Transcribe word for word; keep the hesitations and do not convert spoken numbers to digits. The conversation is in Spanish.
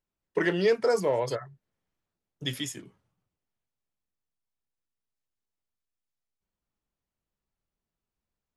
Porque mientras no, o sea, difícil.